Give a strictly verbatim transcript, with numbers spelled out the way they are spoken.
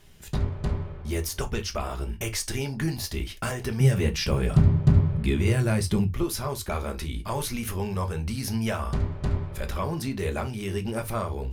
Jetzt doppelt sparen. Extrem günstig. Alte Mehrwertsteuer. Gewährleistung plus Hausgarantie. Auslieferung noch in diesem Jahr. Vertrauen Sie der langjährigen Erfahrung.